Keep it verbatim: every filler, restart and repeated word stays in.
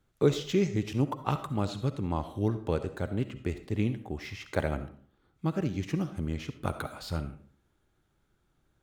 أسۍ چھ ہیٚچھنک اکھ مثبت ماحول پٲدٕ کرنٕچ بہترین کوٗشش کران، مگر یہ چھنہٕ ہمیشہٕ پکہٕ آسان۔